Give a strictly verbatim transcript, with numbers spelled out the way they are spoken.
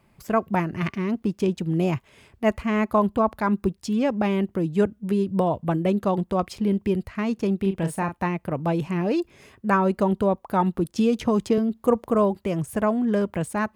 ស្រុកបានអះអាងពីជ័យជំនះដែលថាកងទ័ពកម្ពុជាបានប្រយុទ្ធវាយបកបណ្ដេញកងទ័ពឈ្លានពានថៃចេញពីប្រាសាទតាក្របីហើយដោយកងទ័ពកម្ពុជាឈរជើងគ្រប់គ្រងទាំងស្រុងលើប្រាសាទ